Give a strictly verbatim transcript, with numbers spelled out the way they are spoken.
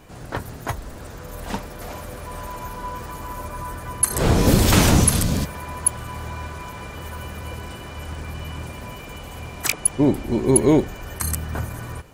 Ooh, ooh, ooh, ooh.